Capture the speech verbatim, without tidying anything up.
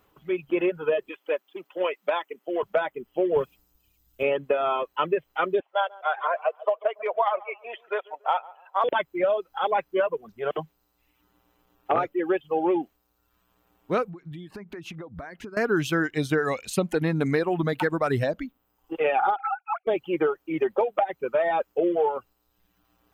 me to get into that, just that two point back and forth, back and forth. And uh, I'm just, I'm just not. I, I, it's gonna take me a while to get used to this one. I, I like the other. I like the other one. You know, I like the original rule. Well, do you think they should go back to that, or is there is there something in the middle to make everybody happy? Yeah, I, I think either either go back to that, or